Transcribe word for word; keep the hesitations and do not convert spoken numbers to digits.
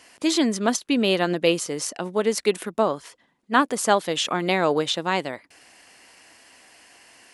Decisions must be made on the basis of what is good for both, not the selfish or narrow wish of either.